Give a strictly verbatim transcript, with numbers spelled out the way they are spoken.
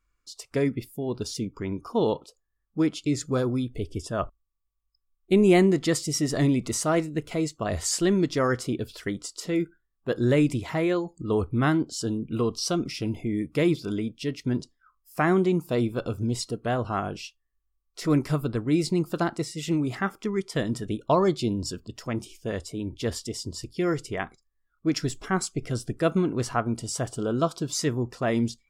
to go before the Supreme Court, which is where we pick it up. In the end, the justices only decided the case by a slim majority of three to two, but Lady Hale, Lord Mance and Lord Sumption, who gave the lead judgment, found in favour of Mister Belhage. To uncover the reasoning for that decision, we have to return to the origins of the twenty thirteen Justice and Security Act, which was passed because the government was having to settle a lot of civil claims